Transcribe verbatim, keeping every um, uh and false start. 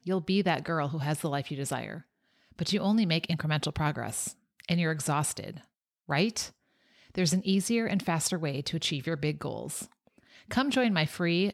You'll be that girl who has the life you desire, but you only make incremental progress and you're exhausted, right? There's an easier and faster way to achieve your big goals. Come join my free